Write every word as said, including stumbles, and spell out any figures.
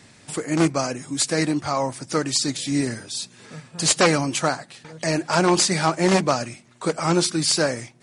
for anybody who stayed in power for thirty-six years mm-hmm. to stay on track. And I don't see how anybody could honestly say